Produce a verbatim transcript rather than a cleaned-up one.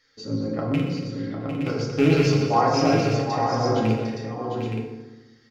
Systems and governance. The, the supply side, the supply side of technology.